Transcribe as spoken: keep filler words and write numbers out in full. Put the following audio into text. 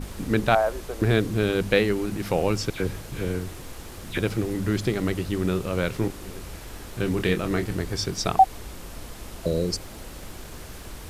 Men der er vi simpelthen øh, bagud i forhold til, øh, hvad er det for nogle løsninger, man kan hive ned, og hvad er det for nogle øh, modeller, man kan, man kan sætte sammen.